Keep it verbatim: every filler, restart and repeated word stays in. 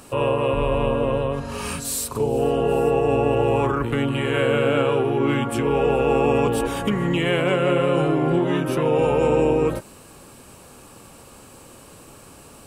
Скорбь не уйдет, не уйдет.